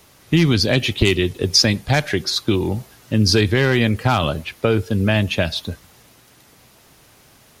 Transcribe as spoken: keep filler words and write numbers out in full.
He was educated at Saint Patrick's School and Xaverian College, both in Manchester.